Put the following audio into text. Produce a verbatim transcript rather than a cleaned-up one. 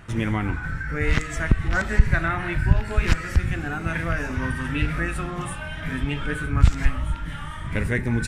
Mi hermano. Pues antes ganaba muy poco y ahorita estoy generando arriba de los dos mil pesos, tres mil pesos más o menos. Perfecto, muchas